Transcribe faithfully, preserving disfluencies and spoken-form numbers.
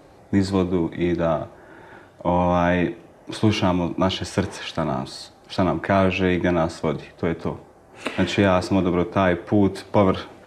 nizvodu i da ovaj, slušamo naše srce šta, nas, šta nam kaže i gdje nas vodi. To je to. Znači ja sam odabrao taj put povrh